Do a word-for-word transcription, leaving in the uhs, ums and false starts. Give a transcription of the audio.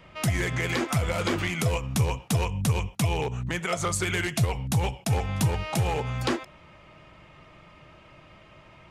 Pide que le haga de piloto, to, to, to, mientras acelero y choco, co, co, co.